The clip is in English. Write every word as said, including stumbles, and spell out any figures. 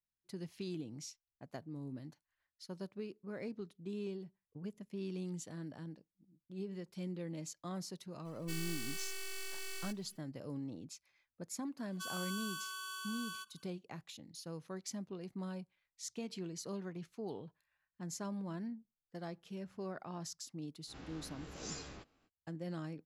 to the feelings at that moment, so that we were able to deal with the feelings and, and give the tenderness, answer to our own needs, understand their own needs. But sometimes our needs need to take action. So, for example, if my schedule is already full and someone that I care for asks me to do something, and then I